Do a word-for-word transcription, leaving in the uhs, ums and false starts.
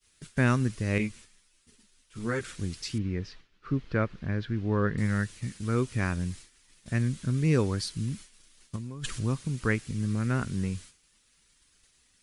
I found the day dreadfully tedious, cooped up as we were in our low cabin, and a meal was a most welcome break in the monotony.